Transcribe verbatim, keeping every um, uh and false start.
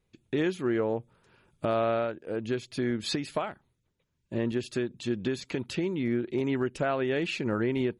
Israel uh, just to cease fire and just to, to discontinue any retaliation or any